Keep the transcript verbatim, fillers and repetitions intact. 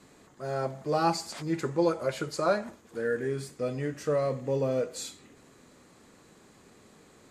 Uh, last NutriBullet, I should say. There it is, the NutriBullet